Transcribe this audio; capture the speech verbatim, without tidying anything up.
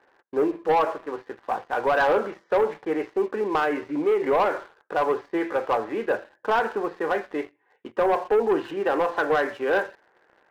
Não importa o que você faça. Agora, a ambição de querer sempre mais e melhor para você, para a tua vida, claro que você vai ter. Então, a pombogira, a nossa guardiã,